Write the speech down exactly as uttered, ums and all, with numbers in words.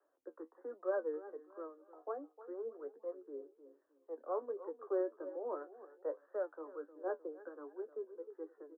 But the two brothers had grown quite green with envy, and only declared the more that Ferko was nothing but a wicked magician.